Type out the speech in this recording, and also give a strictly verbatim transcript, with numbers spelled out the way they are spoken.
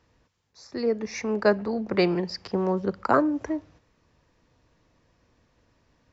в следующем году бременские музыканты